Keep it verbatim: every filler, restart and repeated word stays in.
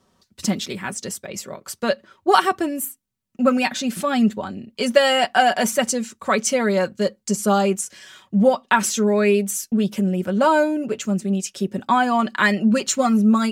potentially hazardous space rocks. But what happens when we actually find one? Is there a, a set of criteria that decides what asteroids we can leave alone, which ones we need to keep an eye on, and which ones might